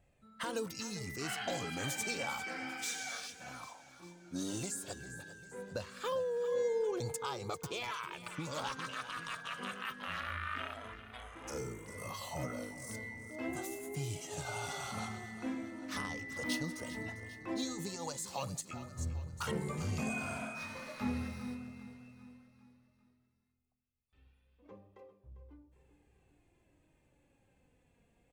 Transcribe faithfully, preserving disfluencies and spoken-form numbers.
Hallowed Eve is almost here. Shh now. Listen. The howling time appeared. Oh, the horrors. The fear. Hide the children. U V O S hauntings are near.